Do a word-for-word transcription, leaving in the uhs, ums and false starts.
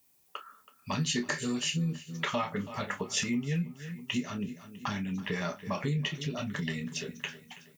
Manche Kirchen tragen Patrozinien, die an einen der Marientitel angelehnt sind.